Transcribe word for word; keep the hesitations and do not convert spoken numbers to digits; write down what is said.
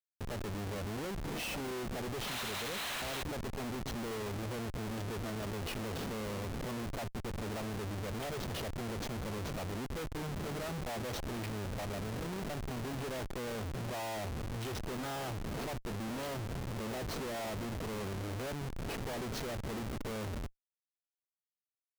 și validez și încredere. Are toate condițiile nivelul trimis de deci să pun în practică programul de guvernare, să-și atingă țintele stabilite prin program, va avea sprijinul Parlamentului. Am convingerea că va gestiona foarte bine relația dintre guvern și coaliția politică